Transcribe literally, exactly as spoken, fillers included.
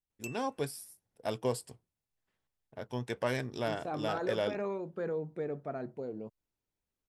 Digo, no, pues al costo, a con que paguen O la, sea, la, el, malo, al- pero, pero, pero para el pueblo.